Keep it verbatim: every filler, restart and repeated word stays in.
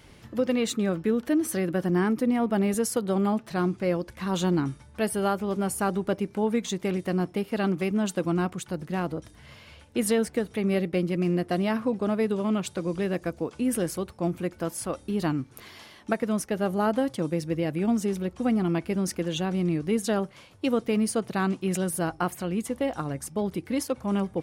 Во денешниот билтен, средбата на Антони Албанезе со Доналд Трамп е откажана. Председателот на САД упати повик жителите на Техеран веднаш да го напуштат градот. Израелскиот премиер Бенџамин Нетањаху го наведува она што го гледа како излез од конфликтот со Иран. Македонската влада ќе обезбеди авион за извлекување на македонски државјани од Израел и во тенисот ран излез за австралиците Алекс Болт и Крис О'Конел по